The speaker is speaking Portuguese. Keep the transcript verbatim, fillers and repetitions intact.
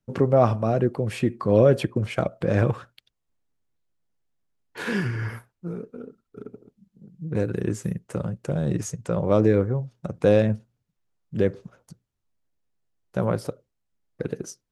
pro meu armário com chicote, com chapéu. Beleza, então. Então é isso. Então, valeu, viu? Até, depois. Até mais. Beleza.